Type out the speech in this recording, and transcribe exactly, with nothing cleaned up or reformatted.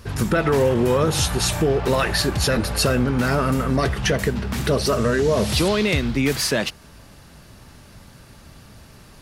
For better or worse, the sport likes its entertainment now, and Michael Cheika does that very well. Join in the obsession.